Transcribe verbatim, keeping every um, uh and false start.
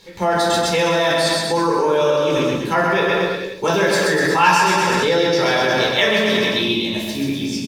Parts to tail lamps, motor oil, even the carpet. Whether it's for your classic or daily driver, get everything you need in a few easy